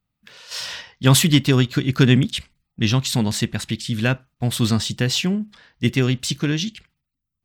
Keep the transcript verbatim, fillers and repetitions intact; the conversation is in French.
Il y a ensuite des théories économiques. Les gens qui sont dans ces perspectives-là pensent aux incitations, des théories psychologiques.